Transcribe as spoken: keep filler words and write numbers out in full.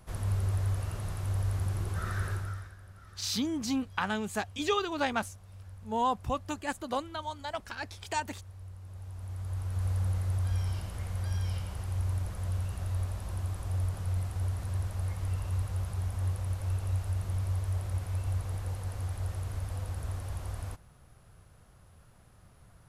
新人アナウンサー以上でございます。もうポッドキャストどんなもんなのか聞きたってき